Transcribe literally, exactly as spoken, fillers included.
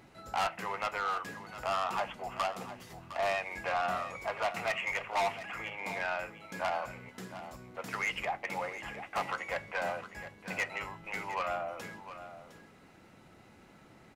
uh, through another uh, high school friend, and uh, as that connection gets lost between, uh, um, uh, through age gap anyways, it's tougher to get uh, to get new new. Uh,